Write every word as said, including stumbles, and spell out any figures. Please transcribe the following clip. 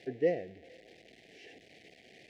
are dead.